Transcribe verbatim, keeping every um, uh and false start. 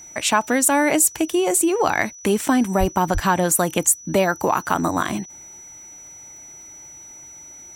Shoppers are as picky as you are. They find ripe avocados like it's their guac on the line.